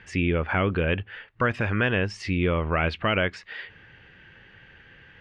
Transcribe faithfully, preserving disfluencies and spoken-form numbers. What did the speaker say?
C E O of How Good, Bertha Jimenez, C E O of Rise Products,